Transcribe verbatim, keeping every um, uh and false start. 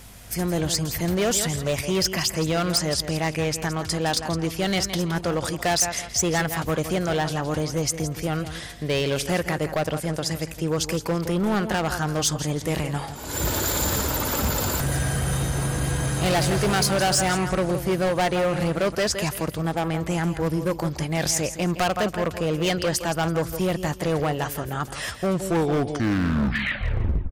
De los incendios en Begís, Castellón, se espera que esta noche las condiciones climatológicas sigan favoreciendo las labores de extinción de los cerca de cuatrocientos efectivos que continúan trabajando sobre el terreno. En las últimas horas se han producido varios rebrotes que afortunadamente han podido contenerse, en parte porque el viento está dando cierta tregua en la zona. Un fuego que